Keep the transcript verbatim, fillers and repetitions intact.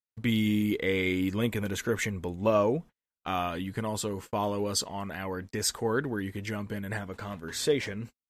be a link in the description below. Uh, you can also follow us on our Discord, where you could jump in and have a conversation.